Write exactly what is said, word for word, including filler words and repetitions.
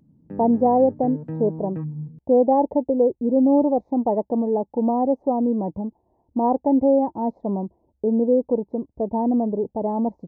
പഞ്ചായത്തൻ ക്ഷേത്രം, കേദാർഘട്ടിലെ ഇരുന്നൂറ് വർഷം പഴക്കമുള്ള കുമാരസ്വാമി മഠം, മാർക്കണ്ഡേയ ആശ്രമം എന്നിവയെക്കുറിച്ചും പ്രധാനമന്ത്രി പരാമർശിച്ചു.